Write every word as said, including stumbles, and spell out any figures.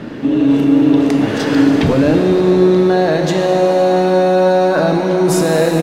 ولما جاء موسى